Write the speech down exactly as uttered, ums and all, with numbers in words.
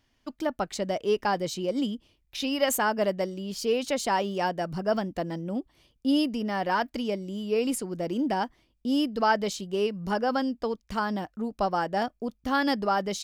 ಶುಕ್ಲಪಕ್ಷದ ಏಕಾದಶಿಯಲ್ಲಿ ಕ್ಷೀರಸಾಗರದಲ್ಲಿ ಶೇಷಶಾಯಿಯಾದ ಭಗವಂತನನ್ನು ಈ ದಿನ ರಾತ್ರಿಯಲ್ಲಿ ಏಳಿಸುವುದರಿಂದ ಈ ದ್ವಾದಶಿಗೆ ಭಗವಂತೋತ್ಥಾನ ರೂಪವಾದ ಉತ್ಥಾನದ್ವಾದಶಿ